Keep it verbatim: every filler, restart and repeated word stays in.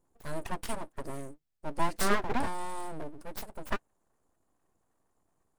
난 그렇게 해봤거든. 뭐 멸치고기, 뭐 멸치고기 싹